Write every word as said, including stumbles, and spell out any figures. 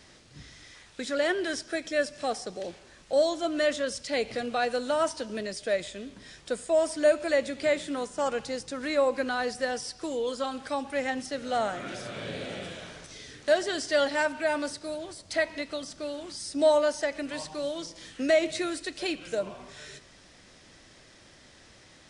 We shall end as quickly as possible all the measures taken by the last administration to force local education authorities to reorganise their schools on comprehensive lines. Those who still have grammar schools, technical schools, smaller secondary schools may choose to keep them.